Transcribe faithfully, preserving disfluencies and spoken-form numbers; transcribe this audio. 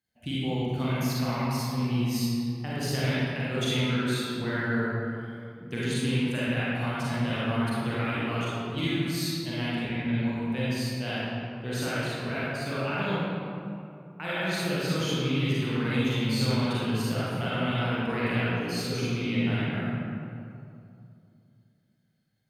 people come in skunks in these epistemic echo chambers where they're just being fed back content that aligns with their ideological views and that can make them more convinced that their side is correct. So I don't I, I just feel like social media is deranging so much of this stuff and I don't know how to break out of this social media nightmare.